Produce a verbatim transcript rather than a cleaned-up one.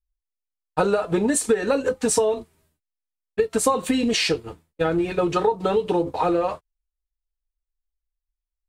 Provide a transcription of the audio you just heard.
هلا بالنسبه للاتصال، الاتصال فيه مش شغل، يعني لو جربنا نضرب على